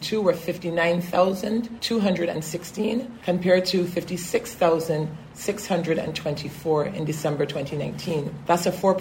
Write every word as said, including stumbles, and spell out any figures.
two were fifty-nine thousand two hundred sixteen compared to fifty-six thousand six hundred twenty-four in December twenty nineteen. That's a four